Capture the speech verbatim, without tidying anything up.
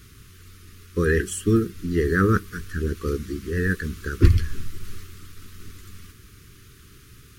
Por el sur llegaba hasta la cordillera Cantábrica.